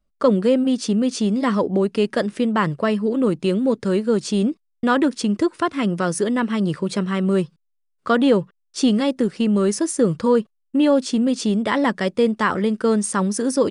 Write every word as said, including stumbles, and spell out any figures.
Cổng game Mi chín mươi chín là hậu bối kế cận phiên bản quay hũ nổi tiếng một thời G chín, nó được chính thức phát hành vào giữa năm hai nghìn không trăm hai mươi. Có điều, chỉ ngay từ khi mới xuất xưởng thôi, Mio chín mươi chín đã là cái tên tạo lên cơn sóng dữ dội